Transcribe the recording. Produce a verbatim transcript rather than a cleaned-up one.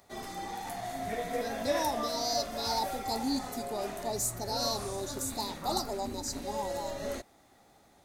No, ma è, ma è apocalittico, è un po' estremo, ci sta. Poi la colonna sonora.